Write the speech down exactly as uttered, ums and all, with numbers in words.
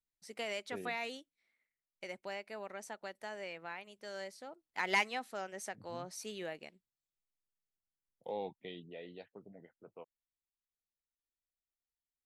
Así que de hecho fue Sí. ahí, eh, después de que borró esa cuenta de Vine y todo eso, al año fue donde Ujú. sacó See You Again. Ok, y ahí ya fue como que explotó.